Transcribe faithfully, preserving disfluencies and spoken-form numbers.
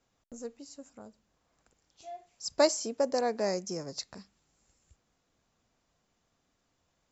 спасибо дорогая девочка